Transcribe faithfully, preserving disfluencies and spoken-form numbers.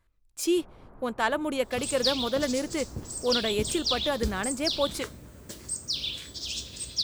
சீ, உன் தலைமுடிய கடிக்கிறத முதல்ல நிறுத்து. உன்னோட எச்சில் பட்டு அது நனைஞ்சே போச்சு.